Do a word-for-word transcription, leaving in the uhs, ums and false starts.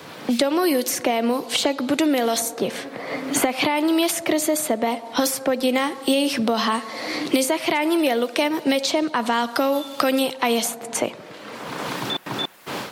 Domu judskému však budu milostiv. Zachráním je skrze sebe, Hospodina, jejich Boha, nezachráním je lukem, mečem a válkou, koni a jezdci.